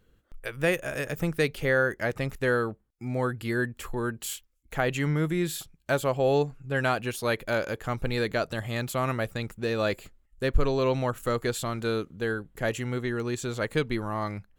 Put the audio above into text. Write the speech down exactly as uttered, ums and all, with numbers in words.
They, I think they care. I think they're more geared towards kaiju movies as a whole. They're not just like a, a company that got their hands on them. I think they like they put a little more focus onto their kaiju movie releases. I could be wrong.